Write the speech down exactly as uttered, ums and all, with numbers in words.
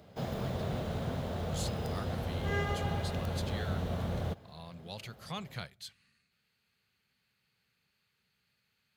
Some R V choice last year on Walter Cronkite.